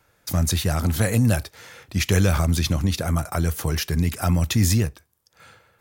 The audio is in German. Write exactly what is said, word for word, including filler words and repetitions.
zwanzig Jahren verändert. Die Ställe haben sich noch nicht einmal alle vollständig amortisiert.